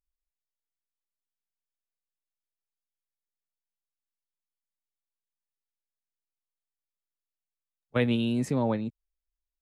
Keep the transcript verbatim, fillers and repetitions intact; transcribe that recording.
Buenísimo, buenísimo.